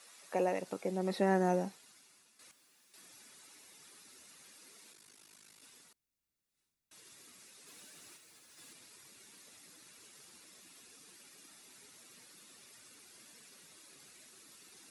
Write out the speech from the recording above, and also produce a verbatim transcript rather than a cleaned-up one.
Calaver, porque no me suena nada.